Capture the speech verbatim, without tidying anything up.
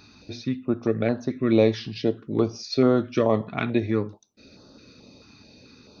a secret romantic relationship with Sir John Underhill.